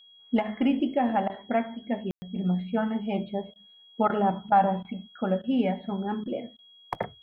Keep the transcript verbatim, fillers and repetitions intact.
Las críticas a las prácticas y afirmaciones hechas por la parapsicología son amplias.